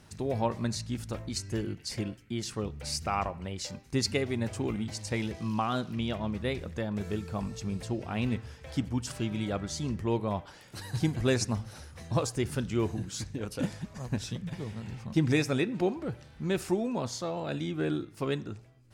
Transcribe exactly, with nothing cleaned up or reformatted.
store hold, men skifter i stedet til Israel Startup Nation. Det skal vi naturligvis tale meget mere om i dag, og dermed velkommen til mine to egne kibbutz-frivillige appelsinplukkere, Kim Plesner og Stefan Djurhus. Jo tak. Kim Plesner lidt en bombe med Froome, og så alligevel forventet.